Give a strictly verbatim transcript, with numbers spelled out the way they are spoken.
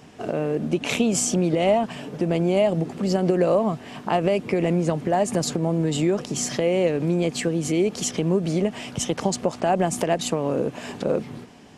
Euh, des crises similaires de manière beaucoup plus indolore, avec la mise en place d'instruments de mesure qui seraient miniaturisés, qui seraient mobiles, qui seraient transportables, installables sur, euh, euh,